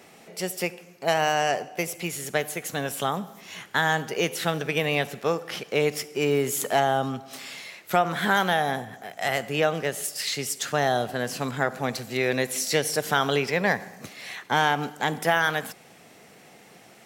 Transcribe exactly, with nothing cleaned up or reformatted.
Just to, uh, this piece is about six minutes long, and it's from the beginning of the book. It is um, from Hannah, uh, the youngest. She's twelve, and it's from her point of view, and it's just a family dinner. Um, and Dan, it's